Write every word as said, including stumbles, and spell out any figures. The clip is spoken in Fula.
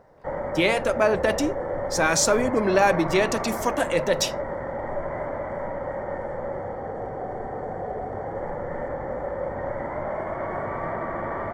jeetaɓal tati sa sawi ɗum laabi jeetati fota e tati